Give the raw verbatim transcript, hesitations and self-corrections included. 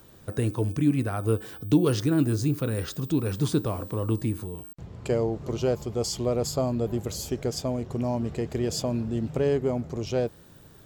Tem como prioridade duas grandes infraestruturas do setor produtivo. Que é o projeto de aceleração da diversificação económica e criação de emprego, é um projeto